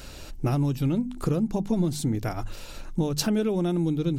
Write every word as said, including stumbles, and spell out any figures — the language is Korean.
나눠주는 그런 퍼포먼스입니다. 뭐 참여를 원하는 분들은